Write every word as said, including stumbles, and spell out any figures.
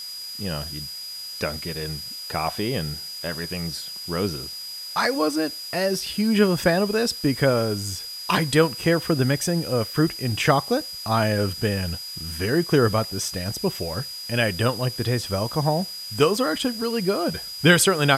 you know, you dunk it in coffee and everything's roses. I wasn't as huge of a fan of this because I don't care for the mixing of fruit and chocolate. I have been very clear about this stance before, and I don't like the taste of alcohol. Those are actually really good. They're certainly not